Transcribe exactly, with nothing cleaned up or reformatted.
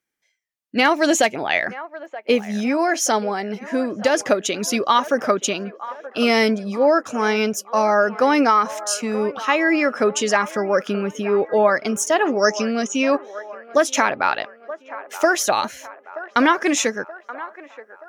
Now for the second layer. If you're someone who does coaching, so you offer coaching, and your clients are going off to hire your coaches after working with you, or instead of working with you, let's chat about it. First off, I'm not going to sugarcoat.